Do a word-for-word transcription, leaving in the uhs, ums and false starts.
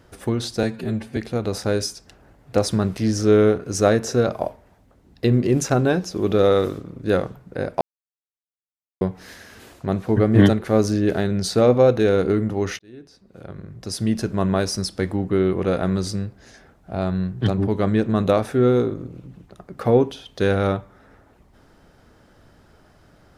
Full-Stack-Entwickler, das heißt, dass man diese Seite im Internet oder ja, äh, man programmiert mhm. dann quasi einen Server, der irgendwo steht. Ähm, das mietet man meistens bei Google oder Amazon. Ähm, mhm. Dann programmiert man dafür Code, der